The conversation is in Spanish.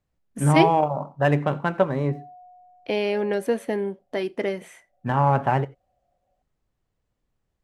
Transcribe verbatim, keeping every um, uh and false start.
¿Sí? No, dale, ¿cu- ¿cuánto medís? Eh, unos sesenta y tres. No, dale.